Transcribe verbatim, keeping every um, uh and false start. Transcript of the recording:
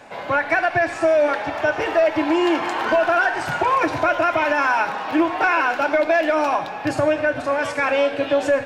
Para cada pessoa que depender de mim, vou estar lá disposto para trabalhar e lutar, dar meu melhor, principalmente para as pessoas mais carentes, que eu tenho certeza.